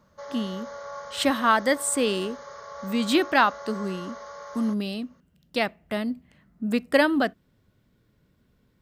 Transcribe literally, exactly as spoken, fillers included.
की शहादत से विजय प्राप्त हुई, उनमें कैप्टन विक्रम बत्रा